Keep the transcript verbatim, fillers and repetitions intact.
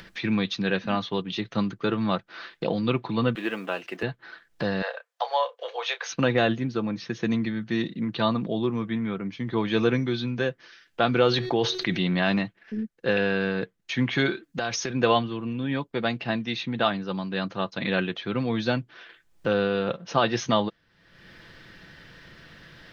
firma içinde referans olabilecek tanıdıklarım var. Ya onları kullanabilirim belki de. Ee, ama o hoca kısmına geldiğim zaman işte senin gibi bir imkanım olur mu bilmiyorum. Çünkü hocaların gözünde ben birazcık ghost gibiyim yani. Ee, çünkü derslerin devam zorunluluğu yok ve ben kendi işimi de aynı zamanda yan taraftan ilerletiyorum. O yüzden e, sadece sınavları